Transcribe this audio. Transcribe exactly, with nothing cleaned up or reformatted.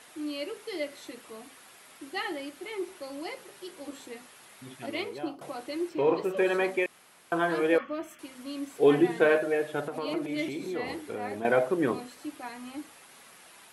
Nie rób tyle krzyku. Dalej, prędko, łeb i uszy. Ręcznik potem cię wysuszy. A to boskie z nim staranie. Wiedz, że tak, miłości Panie.